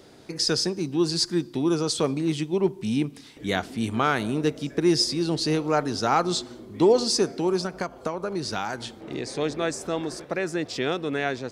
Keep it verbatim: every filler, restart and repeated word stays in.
sessenta e duas escrituras às famílias de Gurupi e afirma ainda que precisam ser regularizados doze setores na capital da Amizade. Isso, hoje nós estamos presenteando, né, a